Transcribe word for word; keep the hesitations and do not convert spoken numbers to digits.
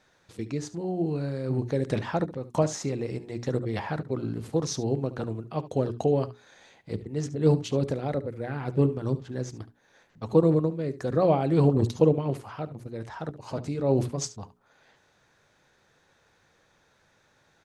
في جسمه، و- وكانت الحرب قاسية لأن كانوا بيحاربوا الفرس وهم كانوا من أقوى القوى. بالنسبة لهم شوية العرب الرعاع دول ما لهمش لازمة، فكونوا إن هم يتجرأوا عليهم ويدخلوا معاهم في حرب، فكانت حرب خطيرة وفاصلة.